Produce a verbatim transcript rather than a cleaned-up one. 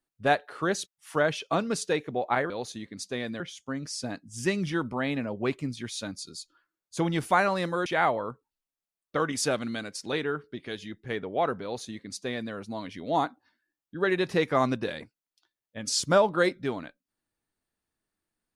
That crisp, fresh, unmistakable Irish oil, so you can stay in their spring scent, zings your brain and awakens your senses. So when you finally emerge shower thirty-seven minutes later, because you pay the water bill so you can stay in there as long as you want, you're ready to take on the day and smell great doing it.